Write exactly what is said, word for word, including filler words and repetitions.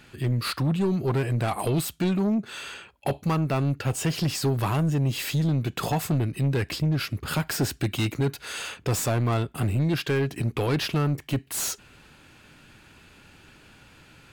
im Studium oder in der Ausbildung, ob man dann tatsächlich so wahnsinnig vielen Betroffenen in der klinischen Praxis begegnet, das sei mal anhingestellt. In Deutschland gibt's